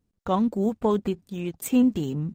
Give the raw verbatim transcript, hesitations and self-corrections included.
港股暴跌逾千點。